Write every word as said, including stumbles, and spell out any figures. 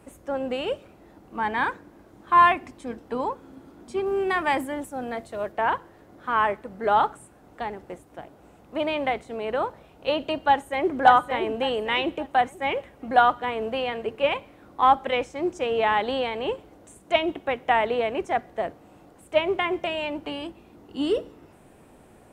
ఇస్తుంది మన హార్ట్ చుట్టూ చిన్న వెజల్స్ ఉన్న చోట హార్ట్ బ్లాక్స్ కనిపిస్తాయి. వినండొచ్చు మీరు, ఎయిటీ పర్సెంట్ బ్లాక్ అయింది, నైంటీ పర్సెంట్ బ్లాక్ అయింది, అందుకే ఆపరేషన్ చేయాలి అని, స్టెంట్ పెట్టాలి అని చెప్తారు. స్టెంట్ అంటే ఏంటి? ఈ